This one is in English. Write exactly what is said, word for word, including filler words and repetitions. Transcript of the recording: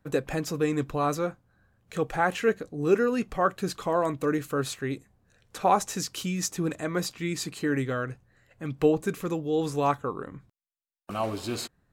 at that Pennsylvania Plaza, Kilpatrick literally parked his car on thirty-first Street, tossed his keys to an M S G security guard, and bolted for the Wolves' locker room. And I was just